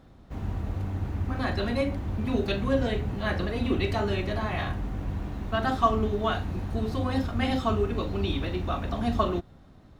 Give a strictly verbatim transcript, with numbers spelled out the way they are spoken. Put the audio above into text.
มันอาจจะไม่ได้อยู่กันด้วยเลยอาจจะไม่ได้อยู่ด้วยกันเลยก็ได้อ่ะแล้วถ้าเขารู้อ่ะกูสู้ไม่ไม่ให้เขารู้ดีกว่ากูหนีไปดีกว่าไม่ต้องให้เขารู้